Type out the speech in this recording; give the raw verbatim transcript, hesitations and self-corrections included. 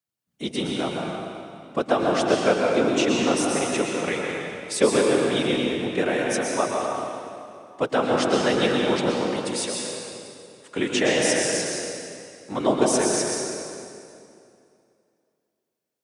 Иди к нам, потому что, как и учил нас старичок Фрейд, все в этом мире упирается в бабки, потому что на них можно купить все, включая секс. Много секса.